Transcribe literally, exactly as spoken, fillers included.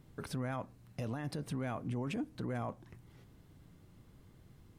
throughout Atlanta, throughout Georgia, throughout